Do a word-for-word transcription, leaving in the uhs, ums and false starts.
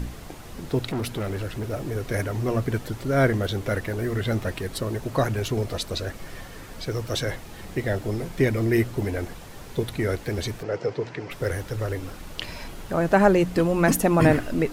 tutkimustyön lisäksi, mitä, mitä tehdään. Me ollaan pidetty tätä äärimmäisen tärkeänä juuri sen takia, että se on niin kuin kahden suuntaista se, se, tota, se ikään kuin tiedon liikkuminen tutkijoiden ja sitten näiden tutkimusperheiden välillä. Joo, ja tähän liittyy mun mielestä semmoinen,